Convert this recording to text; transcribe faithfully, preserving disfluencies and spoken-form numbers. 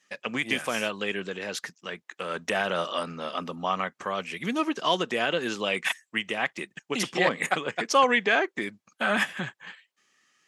And we do yes. find out later that it has like uh, data on the on the Monarch project, even though all the data is like redacted. What's the point? Yeah. Like, it's all redacted. Uh,